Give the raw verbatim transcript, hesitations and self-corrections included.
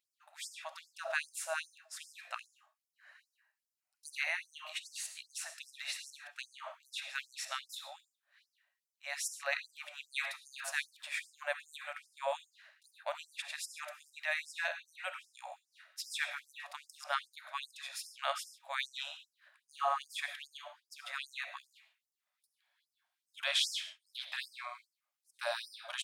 Potom ta vejce zvítají. Je nejštěstí se to, když se zvítají větší zaměstnanců, jestli divní mělce těžkou nebo jednoduchou, oni štěstí odpovídají, že jednoduchou. Cože potom to znám děkuji, že jsou nás spokojení a všechno, co dělají, je když jídení v té budeš